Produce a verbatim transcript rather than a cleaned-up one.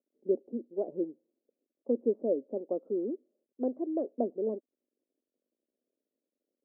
biệt thị ngoại hình. Cô chia sẻ trong quá khứ, bản thân nặng bảy mươi lăm